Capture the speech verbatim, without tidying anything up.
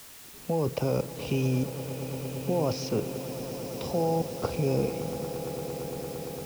沃特希沃斯托克。